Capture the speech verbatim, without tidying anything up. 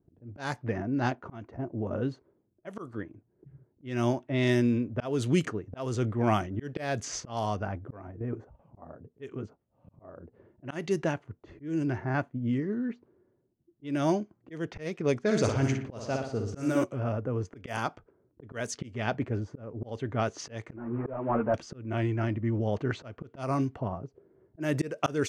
And back then, that content was evergreen, you know, and that was weekly. That was a grind. Your dad saw that grind. It was hard. It was hard. And I did that for two and a half years, you know, give or take. Like there's a hundred plus episodes. And there, uh, there was the gap, the Gretzky gap, because uh, Walter got sick and I knew I wanted episode ninety-nine to be Walter. So I put that on pause and I did other